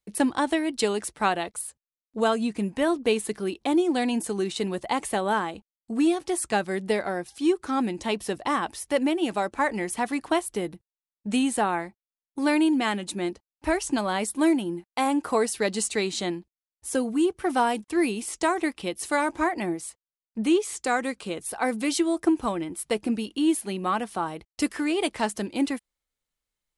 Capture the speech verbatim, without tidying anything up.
some other Agilix products. While you can build basically any learning solution with X L I, we have discovered there are a few common types of apps that many of our partners have requested. These are learning management, personalized learning, and course registration. So we provide three starter kits for our partners. These starter kits are visual components that can be easily modified to create a custom interface